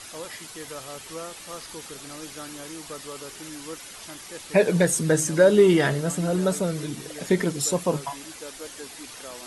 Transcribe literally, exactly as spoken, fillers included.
ئەوەشی تێدا هاتووە پاسکۆکردنەوەی زانیاری و بەدواداتنی ورد چەند بس بس ده ليه يعني مثلا هل مثلا فكرة السفر